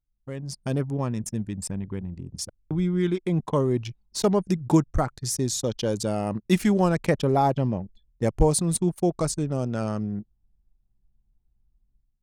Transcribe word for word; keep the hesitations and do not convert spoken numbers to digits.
friends, and everyone in Saint Vincent and the Grenadines. We really encourage some of the good practices, such as um, if you want to catch a large amount, there are persons who focus on um,